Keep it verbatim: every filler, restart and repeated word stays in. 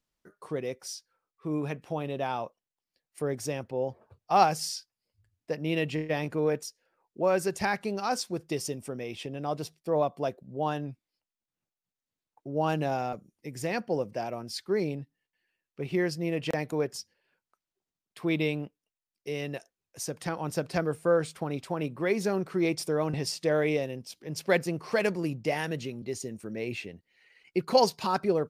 critics who had pointed out, for example, us, that Nina Jankowicz was attacking us with disinformation. And I'll just throw up like one, one uh, example of that on screen. But here's Nina Jankowicz tweeting in September on September first, twenty twenty, Gray Zone creates their own hysteria and, and spreads incredibly damaging disinformation. It calls popular